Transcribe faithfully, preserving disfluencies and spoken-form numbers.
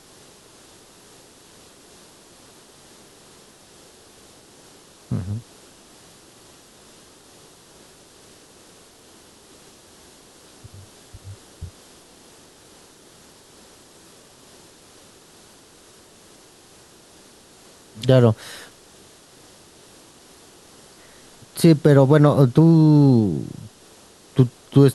Ujú. Claro, sí, pero bueno, tú, tú, tú